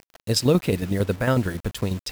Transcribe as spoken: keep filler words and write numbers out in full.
is located near the boundary between